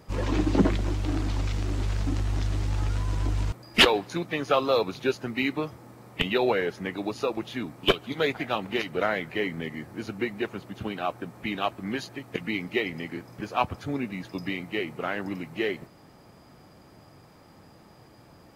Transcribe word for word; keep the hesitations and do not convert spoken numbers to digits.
Yo, two things I love is Justin Bieber and yo ass, nigga. What's up with you? Look, you may think I'm gay, but I ain't gay, nigga. There's a big difference between opti being optimistic and being gay, nigga. There's opportunities for being gay, but I ain't really gay.